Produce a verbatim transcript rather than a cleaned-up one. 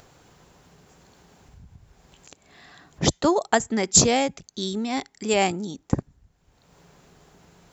что означает имя леонид